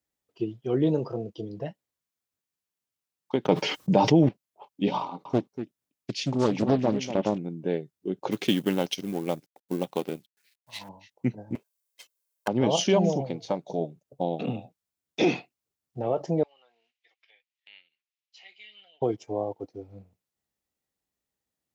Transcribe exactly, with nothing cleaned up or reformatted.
이렇게 열리는 그런 느낌인데? 그러니까 나도 야, 그, 그, 그 친구가 유명 난 줄 알았는데 왜 그렇게 유명할 줄은 몰랐, 몰랐거든. 아, 그래. 아니면 나 같은 수영도 경우, 괜찮고. 어. 나 같은 경우는 이렇게 책 읽는 걸 좋아하거든.